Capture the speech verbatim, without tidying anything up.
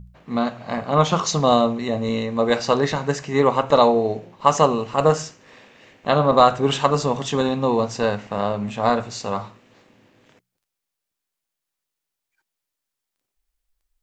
ما انا شخص ما يعني ما بيحصليش احداث كتير، وحتى لو حصل حدث انا ما بعتبروش حدث وما باخدش بالي منه وانساه، فمش عارف الصراحة.